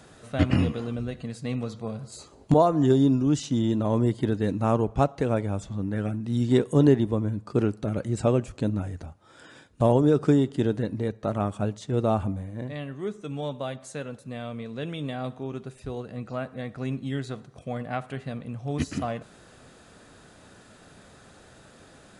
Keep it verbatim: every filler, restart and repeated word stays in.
family of Elimelech, and his name was Boaz. 모압 여인 룻이 나오미에게 이르되 나로 밭에 가게 하소서. 내가 네게 은혜를 입으면 그를 따라 이삭을 주겠나이다. 나오미가 그에게 이르되 내 따라 갈지어다 하매. And Ruth the Moabite said unto Naomi, Let me now go to the field and glean ears of the corn after him in whose sight.